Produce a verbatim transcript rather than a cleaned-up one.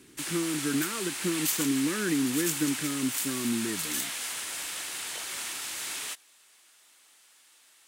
comes, or knowledge comes from learning, wisdom comes from living.